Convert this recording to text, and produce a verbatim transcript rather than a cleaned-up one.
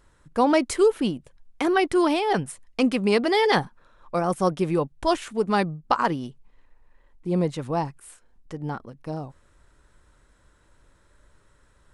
Go on my two feet and my two hands and give me a banana, or else I'll give you a push with my body." The image of Wax did not let go.